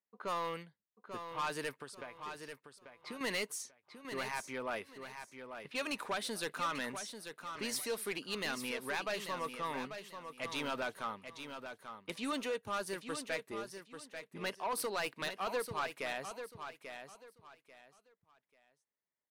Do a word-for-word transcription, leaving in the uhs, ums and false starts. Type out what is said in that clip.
cone. Positive perspective. Positive perspective. Two minutes. Two minutes. To a happier life. To a happier life. If you have any questions or comments, questions or comments please feel free to email me at rabbi shlomo cohen at gmail dot com. At gmail dot com. If you enjoy Positive Perspective, you might also like my other podcast. Other podcast. Other podcast.